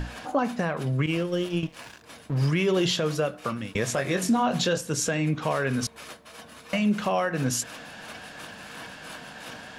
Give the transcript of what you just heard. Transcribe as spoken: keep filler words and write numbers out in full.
like that really, really shows up for me. It's like it's not just the same card in the same card in the